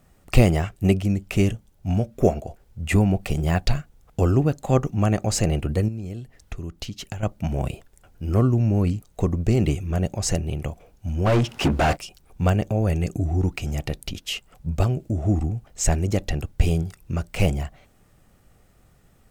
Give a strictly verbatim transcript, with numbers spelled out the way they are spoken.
Kenya ne gin ker mokwongo Jomo Kenyatta, oluwe kod mane osenindo Daniel Toroitich Arap Moi, nolu Moi kod bende mane osenindo Mwai Kibaki mane owene Uhuru Kenyatta tich. Bang' Uhuru sani jatend piny ma Kenya